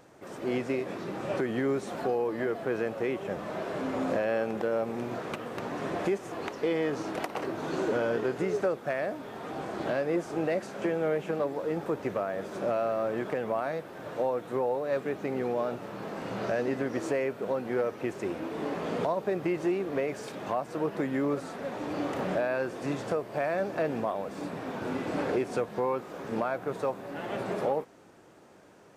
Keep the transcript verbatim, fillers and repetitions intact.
Easy to use for your presentation. And um, this is uh, the digital pen, and it's the next generation of input device. Uh, you can write or draw everything you want, and it will be saved on your P C. OpenDigi makes it possible to use as digital pen and mouse. It supports Microsoft Office.